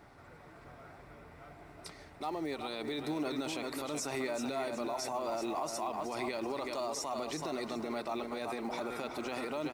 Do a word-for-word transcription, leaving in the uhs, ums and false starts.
نعم أمير، بدون أدنى شك فرنسا هي اللاعب الأصعب وهي الورقة الصعبة جدا أيضا بما يتعلق بهذه المحادثات تجاه إيران.